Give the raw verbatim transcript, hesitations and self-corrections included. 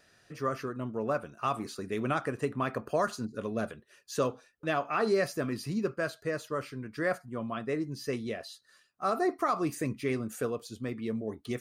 rusher at number eleven. Obviously, they were not going to take Micah Parsons at eleven. So now I asked them, is he the best pass rusher in the draft in your mind? They didn't say yes. Uh, they probably think Jalen Phillips is maybe a more gifted